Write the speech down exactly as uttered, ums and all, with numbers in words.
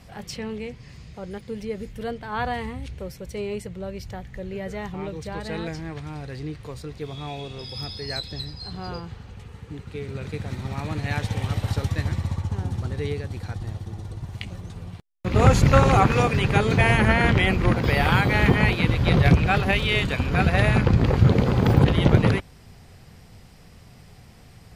अच्छे होंगे। और नटुल जी अभी तुरंत आ रहे हैं तो सोचे यहीं से ब्लॉग स्टार्ट कर लिया जाए। हम लोग जा रहे हैं, हैं वहाँ रजनी कौशल के वहाँ, और वहाँ पे जाते हैं। हाँ, उनके लड़के का नवामन है आज, तो वहाँ पर चलते हैं। हाँ, बने रहिएगा, दिखाते हैं आप लोगों को। तो दोस्तों हम लोग निकल गए हैं, मेन रोड पे आ गए हैं। ये देखिए जंगल है, ये जंगल है। चलिए बने रहिए।